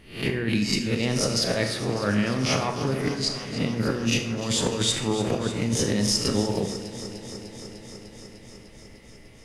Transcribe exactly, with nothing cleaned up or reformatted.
These civilian suspects who are known shoplifters and encouraging more stores to report incidents to the local